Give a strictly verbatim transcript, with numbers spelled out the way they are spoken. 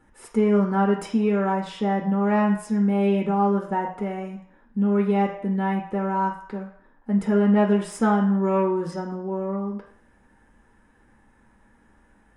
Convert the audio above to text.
Still not a tear I shed, nor answer made all of that day, nor yet the night thereafter, until another sun rose on the world.